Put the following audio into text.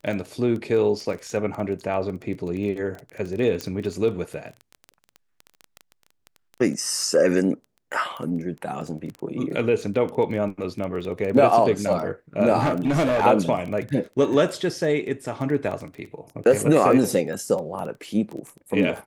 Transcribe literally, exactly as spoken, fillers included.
and the flu kills like seven hundred thousand people a year as it is, and we just live with that. Like seven hundred thousand people a year. Listen, don't quote me on those numbers, okay? But no, it's a big oh, number. Uh, no, no, no, that's I'm, fine. Like, let, let's just say it's one hundred thousand people. Okay? That's, no, say I'm just saying that's still a lot of people from yeah.